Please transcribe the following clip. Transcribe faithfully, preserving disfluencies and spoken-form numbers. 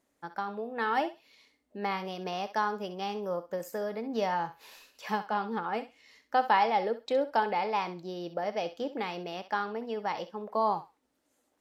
Mà con muốn nói mà ngày mẹ con thì ngang ngược từ xưa đến giờ. Cho con hỏi, có phải là lúc trước con đã làm gì bởi vậy kiếp này mẹ con mới như vậy không cô?